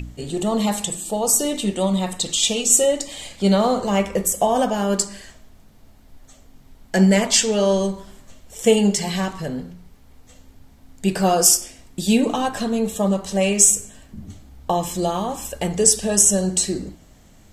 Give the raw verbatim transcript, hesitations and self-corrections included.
You don't have to force it. You don't have to chase it. You know, like it's all about a natural thing to happen, because you are coming from a place of love and this person too.